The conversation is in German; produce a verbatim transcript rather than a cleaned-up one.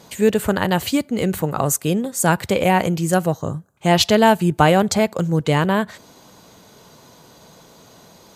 Ich würde von einer vierten Impfung ausgehen, sagte er in dieser Woche. Hersteller wie BioNTech und Moderna